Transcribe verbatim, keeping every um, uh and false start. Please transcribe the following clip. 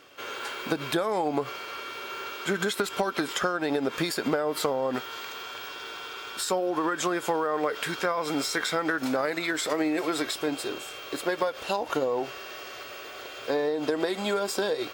the dome, just this part that's turning and the piece it mounts on, sold originally for around like two thousand six hundred ninety dollars or so. I mean, it was expensive. It's made by Pelco, and they're made in U S A.